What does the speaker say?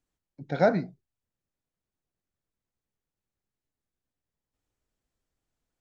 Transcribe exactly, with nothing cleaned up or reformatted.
انت غبي.